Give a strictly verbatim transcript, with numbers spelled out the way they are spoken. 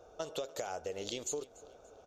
Quanto accade negli infortuni